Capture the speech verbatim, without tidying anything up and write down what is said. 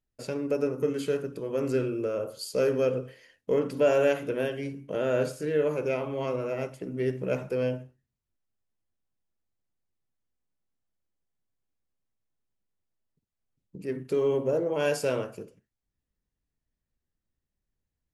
عشان بدل كل شوية كنت بنزل آه، في السايبر. قلت بقى اريح دماغي، آه، اشتري لي واحد يا عم وانا قاعد في البيت مريح دماغي. جبته بقاله معايا سنة كده.